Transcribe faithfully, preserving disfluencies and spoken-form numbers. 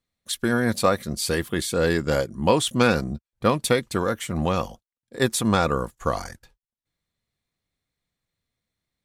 experience, I can safely say that most men don't take direction well. It's a matter of pride.